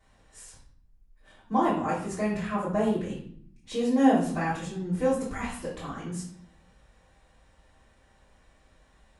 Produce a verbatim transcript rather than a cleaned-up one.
My wife is going to have a baby. She is nervous about it and feels depressed at times.